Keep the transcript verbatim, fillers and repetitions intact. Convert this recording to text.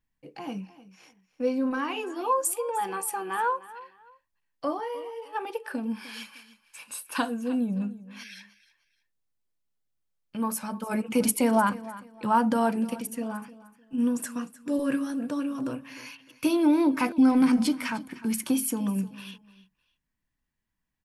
É, vejo mais, ou se não é nacional, ou é americano, Estados Unidos. Nossa, eu adoro Interestelar. Eu adoro Interestelar. Nossa, eu adoro, eu adoro, eu adoro. E tem um, cara, com Leonardo DiCaprio. Eu esqueci o nome.